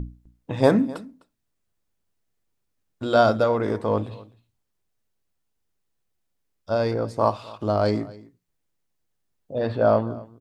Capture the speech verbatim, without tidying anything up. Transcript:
هند. لا، دوري ايطالي. ايوه صح، لعيب. ماشي يا عم.